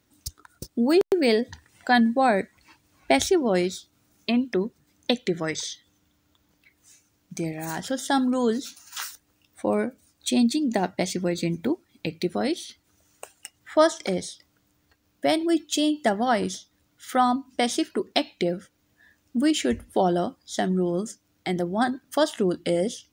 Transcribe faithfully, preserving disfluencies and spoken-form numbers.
We will convert passive voice into active voice. There are also some rules for changing the passive voice into active voice. First is, when we change the voice from passive to active, we should follow some rules, and the one first rule is